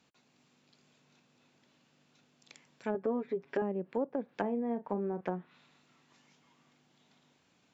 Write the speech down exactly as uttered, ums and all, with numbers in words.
продолжить гарри поттер тайная комната